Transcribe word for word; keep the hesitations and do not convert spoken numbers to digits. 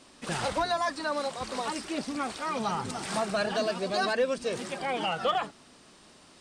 কইলা লাগছি না মানে কত মাছ আরে কে শোনার কালা মাছ বাড়ি দা লাগবে মাছ বাড়ি পড়ছে কালা ধরা